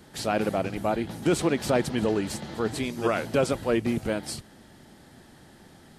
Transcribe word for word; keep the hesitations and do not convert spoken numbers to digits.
Excited about anybody. This one excites me the least for a team that right. doesn't play defense.